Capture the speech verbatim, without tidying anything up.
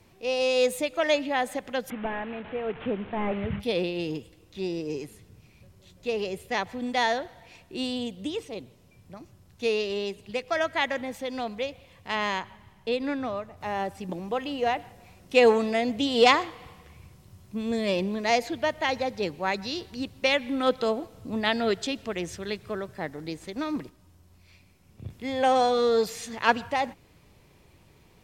Ese colegio hace aproximadamente ochenta años que, que, que está fundado y dicen, ¿no?, que le colocaron ese nombre a, en honor a Simón Bolívar, que un día en una de sus batallas llegó allí y pernotó una noche y por eso le colocaron ese nombre. Los habitantes